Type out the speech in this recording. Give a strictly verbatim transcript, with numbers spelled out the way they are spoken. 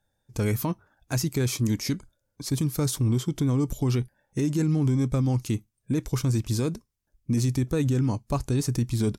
Tarif un, ainsi que la chaîne YouTube. C'est une façon de soutenir le projet et également de ne pas manquer les prochains épisodes. N'hésitez pas également à partager cet épisode